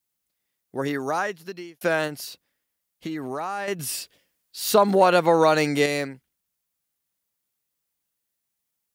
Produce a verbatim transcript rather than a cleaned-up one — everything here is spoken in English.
where he rides the defense, he rides somewhat of a running game.